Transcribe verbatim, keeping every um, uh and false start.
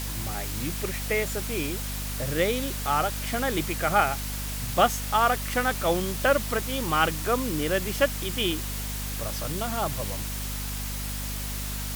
मयीपृष्टे सति rail आरक्षणलिपिकः bus आरक्षणकौण्टर् प्रति मार्गं निरदिशत् इति प्रसन्नः अभवम्।